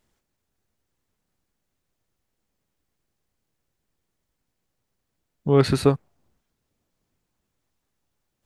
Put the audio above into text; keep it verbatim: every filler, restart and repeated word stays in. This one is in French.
Ouais, c'est ça.